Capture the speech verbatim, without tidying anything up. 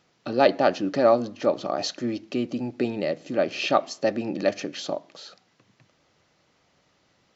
A light touch will get off the drops of excruciating pain and feel like sharp stabbing electric shocks.